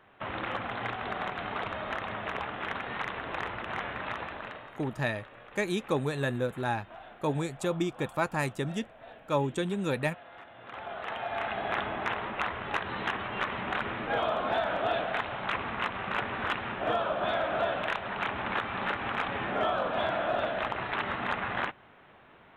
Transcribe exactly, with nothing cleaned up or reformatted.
Cụ thể, các ý cầu nguyện lần lượt là cầu nguyện cho bi kịch phá thai chấm dứt, cầu cho những người đang